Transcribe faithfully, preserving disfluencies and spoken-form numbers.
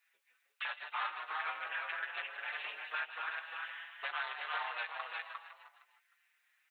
tested positive for COVID after getting the vaccine. So that's, then I saw that